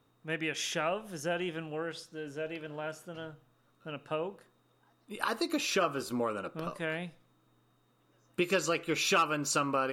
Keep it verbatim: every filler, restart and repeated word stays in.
Maybe a shove? Is that even worse? Is that even less than a than a poke? I think a shove is more than a poke. Okay. Because, like, you're shoving somebody